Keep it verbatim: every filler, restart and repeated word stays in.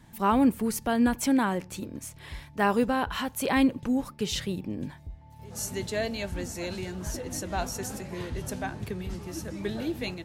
Frauenfußball-Nationalteams. Darüber hat sie ein Buch geschrieben. It's the journey of resilience. It's about sisterhood. It's about communities. Believing